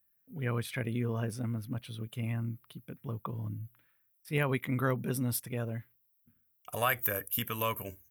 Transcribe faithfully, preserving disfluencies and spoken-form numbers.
we always try to utilize them as much as we can, keep it local, and see how we can grow business together. I like that. Keep it local.